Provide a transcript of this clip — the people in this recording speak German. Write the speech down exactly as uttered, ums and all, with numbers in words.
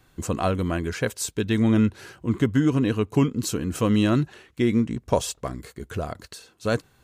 von allgemeinen Geschäftsbedingungen und Gebühren ihre Kunden zu informieren, gegen die Postbank geklagt. Seit